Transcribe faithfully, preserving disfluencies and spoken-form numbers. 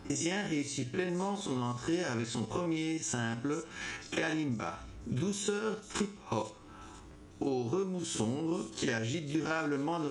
L'Indonésien réussit pleinement son entrée avec son premier simple Kalimba, douceur trip-hop, au remous sombre qui agite durablement